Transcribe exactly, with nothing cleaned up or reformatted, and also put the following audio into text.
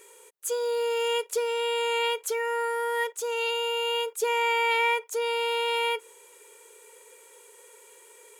チーチーチューチーチェーチー